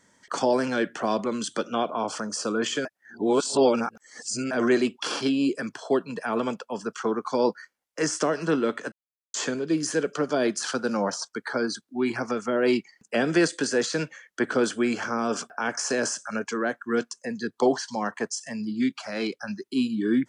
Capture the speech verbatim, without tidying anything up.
calling out problems but not offering solutions. Also, a really key, important element of the protocol is starting to look at opportunities that it provides for the North, because we have a very envious position because we have access and a direct route into both markets in the U K and the E U.